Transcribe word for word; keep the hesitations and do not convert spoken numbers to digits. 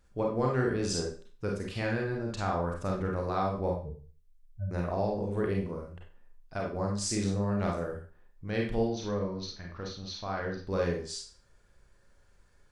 What wonder is it that the cannon in the tower thundered a loud welcome, and that all over England, at one season or another, maypoles rose and Christmas fires blazed.